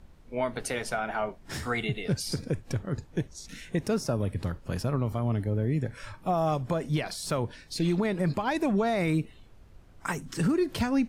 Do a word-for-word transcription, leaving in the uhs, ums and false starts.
warm potato salad and how great it is. dark, it does sound like a dark place. I don't know if I want to go there either. Uh, but yes, so so you win. And by the way, I who did Kelly